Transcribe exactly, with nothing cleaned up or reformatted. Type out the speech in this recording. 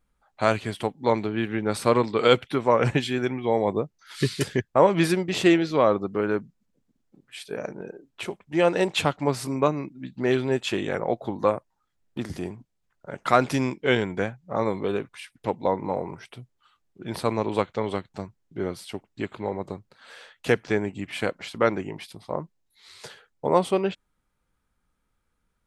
Herkes toplandı, birbirine sarıldı, öptü falan öyle şeylerimiz olmadı. Ama bizim bir şeyimiz vardı böyle işte yani çok dünyanın en çakmasından bir mezuniyet şeyi yani okulda bildiğin. Yani kantin önünde anladın mı? Böyle küçük bir toplanma olmuştu. İnsanlar uzaktan uzaktan biraz çok yakın olmadan keplerini giyip şey yapmıştı. Ben de giymiştim falan. Ondan sonra